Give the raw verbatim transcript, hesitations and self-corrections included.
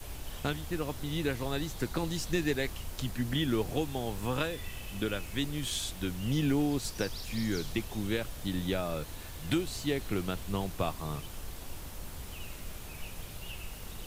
Invité d'Europe Midi, la journaliste Candice Nedelec qui publie le roman vrai de la Vénus de Milo, statue découverte il y a deux siècles maintenant par un